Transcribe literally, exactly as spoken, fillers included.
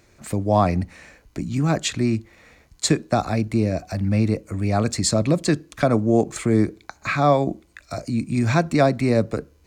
for wine, but you actually took that idea and made it a reality. So I'd love to kind of walk through how uh, you, you had the idea, but